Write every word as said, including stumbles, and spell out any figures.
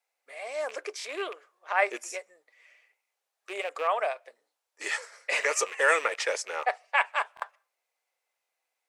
Man, look at you. How you getting, being a grown-up. And... Yeah, I got some hair on my chest now.